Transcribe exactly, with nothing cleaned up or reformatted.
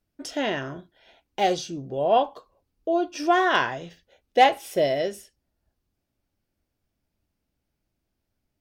town as you walk or drive that says